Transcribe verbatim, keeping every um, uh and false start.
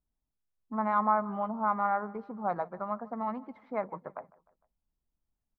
মানে আমার মনে হয় আমার আরো বেশি ভয় লাগবে। তোমার কাছে আমি অনেক কিছু শেয়ার করতে পারি।